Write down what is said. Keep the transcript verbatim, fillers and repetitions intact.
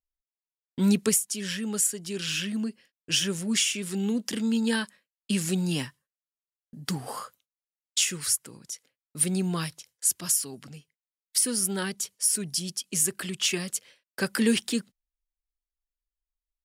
непостижимо содержимый, живущий внутрь меня и вне. Дух. Чувствовать, внимать способный. Все знать, судить и заключать, как легкий